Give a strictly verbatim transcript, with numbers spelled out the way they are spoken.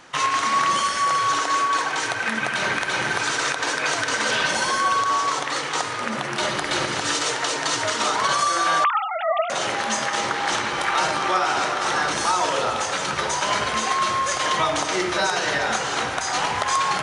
Paola from Italia.